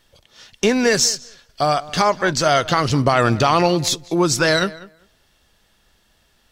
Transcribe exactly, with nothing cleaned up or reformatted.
In this uh, conference, uh, Congressman Byron Donalds was there.